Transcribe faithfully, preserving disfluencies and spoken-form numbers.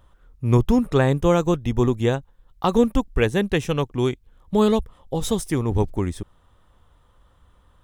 নতুন ক্লায়েণ্টৰ আগত দিবলগীয়া আগন্তুক প্ৰেজেণ্টেশ্যনক লৈ মই অলপ অস্বস্তি অনুভৱ কৰিছোঁ।